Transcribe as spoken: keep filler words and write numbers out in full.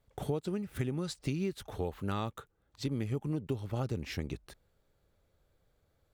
كھوژوٕنۍ film ٲس تیٖژ خوفناک ز مےٚ ہیوٚک نہٕ دۄہ وادن شونگِتھ ۔